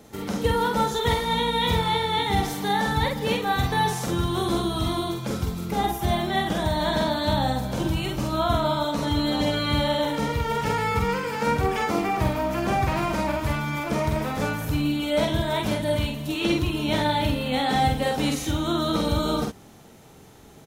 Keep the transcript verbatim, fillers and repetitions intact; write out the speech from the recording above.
Κι όμως μες στα κύματα σου κάθε μέρα κρύβομαι. Θύελα και τρικύμια η αγάπη σου.